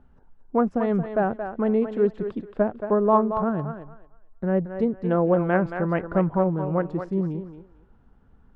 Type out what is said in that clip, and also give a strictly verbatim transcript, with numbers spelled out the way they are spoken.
Once I am fat, my nature is to keep fat for a long time, and I didn't know when master might come home and want to see me.